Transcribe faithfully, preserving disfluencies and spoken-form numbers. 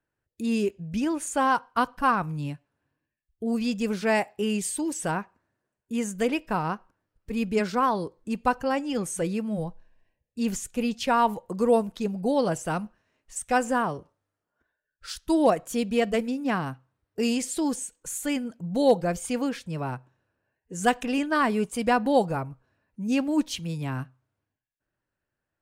и бился о камни. Увидев же Иисуса, издалека прибежал и поклонился ему, и, вскричав громким голосом, сказал: «Что тебе до меня, Иисус, Сын Бога Всевышнего? Заклинаю тебя Богом, не мучь меня».